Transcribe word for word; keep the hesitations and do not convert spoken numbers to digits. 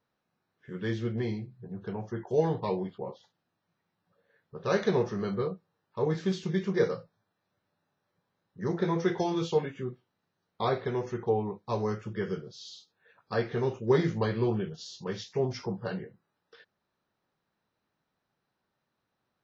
few days with me, and you cannot recall how it was. But I cannot remember how it feels to be together. You cannot recall the solitude. I cannot recall our togetherness. I cannot waive my loneliness, my staunch companion.